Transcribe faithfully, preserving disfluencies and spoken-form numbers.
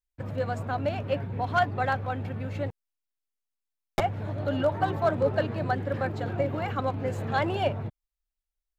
अर्थव्यवस्था में एक बहुत बड़ा कंट्रीब्यूशन है। तो लोकल फॉर वोकल के मंत्र पर चलते हुए हम अपने स्थानीय